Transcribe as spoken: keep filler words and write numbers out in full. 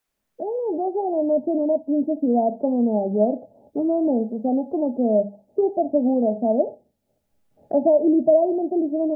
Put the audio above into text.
Eh, doce de la noche en una pinche ciudad como Nueva York. No mames, o sea, no es como que súper seguro, ¿sabes? O sea, y literalmente le hicieron